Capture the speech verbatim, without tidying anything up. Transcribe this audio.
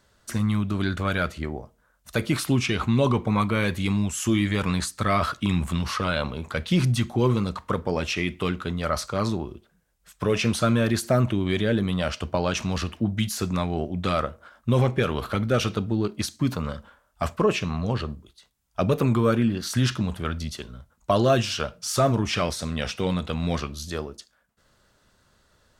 не удовлетворят его. В таких случаях много помогает ему суеверный страх, им внушаемый. Каких диковинок про палачей только не рассказывают. Впрочем, сами арестанты уверяли меня, что палач может убить с одного удара. Но, во-первых, когда же это было испытано? А, впрочем, может быть. Об этом говорили слишком утвердительно. Палач же сам ручался мне, что он это может сделать.